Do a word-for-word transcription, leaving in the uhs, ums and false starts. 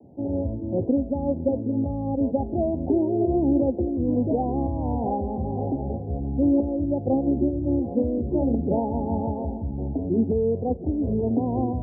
Entre os altos de mares à procura de um lugar, uma ilha pra ninguém nos encontrar, viver pra se amar.